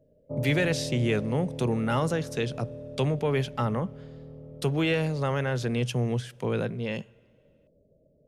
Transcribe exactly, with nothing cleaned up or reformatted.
vybereš si jednu, ktorú naozaj chceš a tomu povieš áno, to bude znamenať, že niečomu musíš povedať nie.